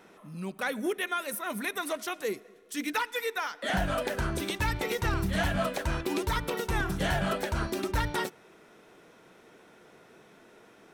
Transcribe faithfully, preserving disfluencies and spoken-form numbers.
Nous kay ou démarrer sans vle dans autre chanter. Tikita tikita. Tikita tikita. Kuluta kuluta.